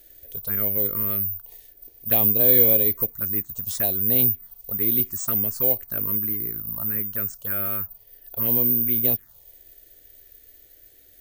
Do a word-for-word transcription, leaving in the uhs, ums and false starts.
Utan jag har, uh, det andra jag gör är ju kopplat lite till försäljning. Och det är lite samma sak där. Man blir, man är ganska... Man blir ganska